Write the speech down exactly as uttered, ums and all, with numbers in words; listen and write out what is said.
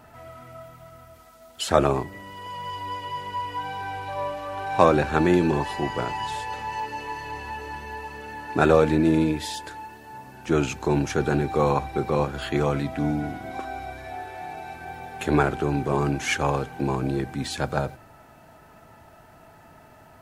سلام. حال همه ما خوب است. ملالی نیست جز گم شدن گاه به گاه خیالی دور که مردم به آن شادمانی بی سبب